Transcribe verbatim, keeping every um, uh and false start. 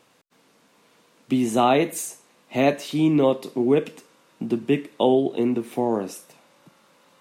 Besides, had he not whipped the big owl in the forest?